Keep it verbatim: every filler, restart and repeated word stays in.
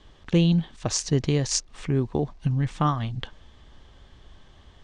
clean, fastidious, frugal, and refined.